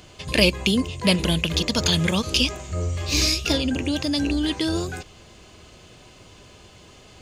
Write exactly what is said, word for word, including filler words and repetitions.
rating dan penonton kita bakalan meroket. Kalian berdua tenang dulu dong.